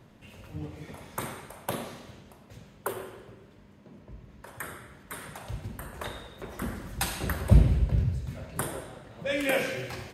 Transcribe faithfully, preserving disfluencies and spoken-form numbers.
English.